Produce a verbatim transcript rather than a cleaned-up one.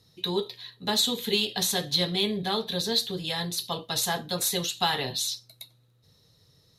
L'institut va sofrir assetjament d'altres estudiants pel passat dels seus pares.